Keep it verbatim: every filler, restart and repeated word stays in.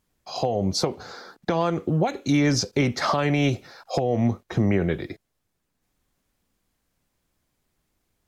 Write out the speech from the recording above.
home. So, Don, what is a tiny home community?